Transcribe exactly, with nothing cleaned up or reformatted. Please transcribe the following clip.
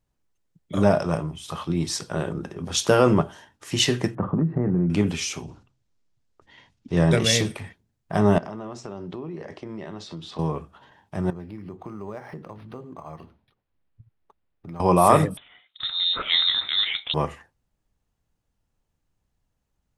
اه. لا لا، مش تخليص. أنا بشتغل مع في شركة تخليص، هي اللي بتجيب لي الشغل. يعني تمام. الشركة، أنا أنا مثلا دوري أكني أنا سمسار. أنا بجيب لكل واحد أفضل عرض، اللي هو فاهم. العرض بره.